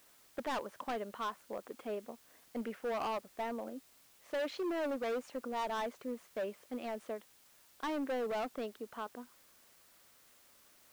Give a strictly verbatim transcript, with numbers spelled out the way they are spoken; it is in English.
But that was quite impossible at the table, and before all the family, so she merely raised her glad eyes to his face and answered, "I am very well, thank you, Papa."